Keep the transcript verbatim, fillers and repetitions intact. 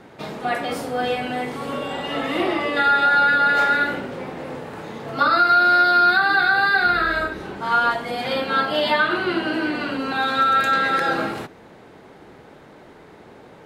මට සුවයම දුන්නා මා ආදරේ මගේ අම්මා